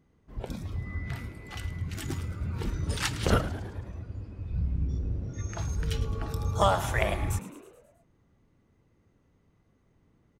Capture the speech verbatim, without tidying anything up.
Poor friends.